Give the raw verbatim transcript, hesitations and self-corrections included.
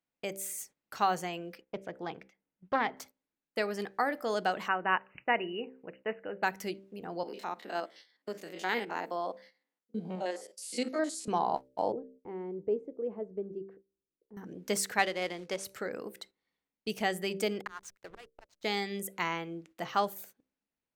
it's causing, it's like linked. But there was an article about how that study, which this goes back to, you know, what we talked about with the Vagina Bible, mm-hmm. was super small and basically has been dec- um, discredited and disproved because they didn't ask the right questions, and the health